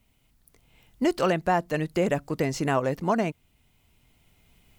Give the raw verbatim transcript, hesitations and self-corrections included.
Nyt olen päättänyt tehdä kuten sinä olet monen